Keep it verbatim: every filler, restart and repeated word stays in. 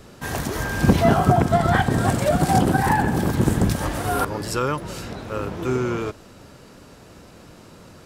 Avant dix heures, euh, de